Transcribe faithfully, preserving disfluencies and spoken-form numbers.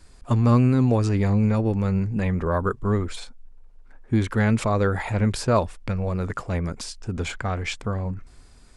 Among them was a young nobleman named Robert Bruce, whose grandfather had himself been one of the claimants to the Scottish throne.